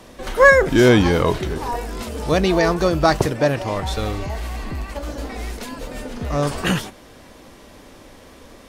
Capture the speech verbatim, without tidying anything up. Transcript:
Yeah, yeah, okay. Well, anyway, I'm going back to the Benatar, so... Um...